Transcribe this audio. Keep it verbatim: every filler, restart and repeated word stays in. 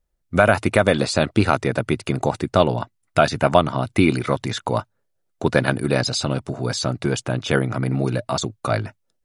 Värähti kävellessään pihatietä pitkin kohti taloa tai sitä vanhaa tiilirotiskoa, kuten hän yleensä sanoi puhuessaan työstään Sheringhamin muille asukkaille,